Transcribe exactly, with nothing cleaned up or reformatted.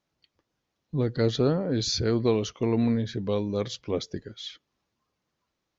La casa és seu de l'Escola Municipal d'Arts Plàstiques.